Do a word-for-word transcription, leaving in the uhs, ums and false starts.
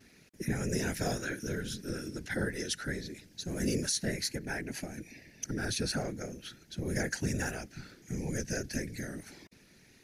You know, in the N F L, there, there's the, the parity is crazy. So any mistakes get magnified. I mean, that's just how it goes. So we got to clean that up, and we'll get that taken care of.